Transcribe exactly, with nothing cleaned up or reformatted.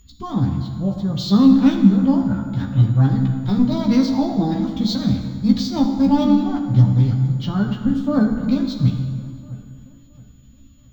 Spies, both your son and your daughter, Captain Bragg, and that is all I have to say, except that I'm not guilty of the charge preferred against me.